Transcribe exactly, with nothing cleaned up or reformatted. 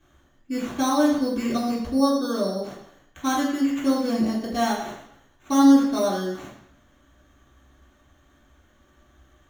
Your scholars will be only poor girls, cottagers' children at the best, farmers' daughters.